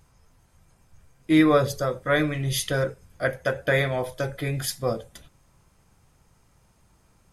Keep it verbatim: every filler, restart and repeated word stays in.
He was the Prime Minister at the time of the King's birth.